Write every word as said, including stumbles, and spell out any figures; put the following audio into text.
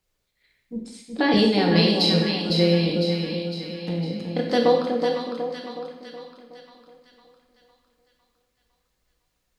Pra ir, né, a mente, poder. É, é até bom, até bom, até bom.